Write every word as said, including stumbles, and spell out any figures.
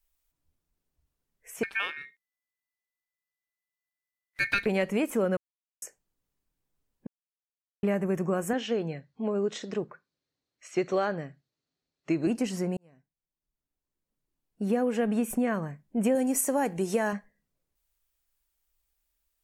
Сестра не ответила на вопрос. Глядывает в глаза Женя, мой лучший друг. «Светлана, ты выйдешь за меня?» Я уже объясняла. Дело не в свадьбе, я...